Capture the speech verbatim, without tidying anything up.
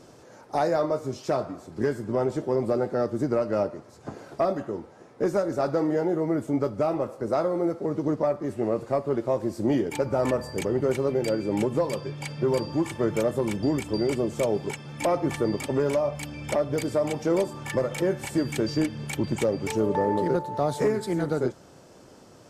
აი ამას შადის დღეს დმანისში ყველამ ძალიან კარგად ვიცით რა გააკეთეს. ამიტომ ეს არის ადამიანი, რომელიც უნდა დამარცხდეს არ რომელიმე პოლიტიკური პარტიის მიმართ, ქართული ხალხის მიერ და დამარცხება. იმიტომ ეს ადამიანი არის მოძალადე, მე ვარ გულწრფელი და რასაც გულისხმობ, იმას საუბრობ. პატივცემ ყველა კანდიდატის ამორჩევას, მაგრამ ერთ სივრცეში ხუთი წამი შევა და ერთ წინა და